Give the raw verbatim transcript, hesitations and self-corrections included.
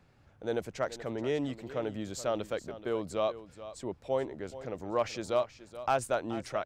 And then if a track's coming in, you can kind of use a sound effect that builds up to a point, it goes kind of rushes up. As that new track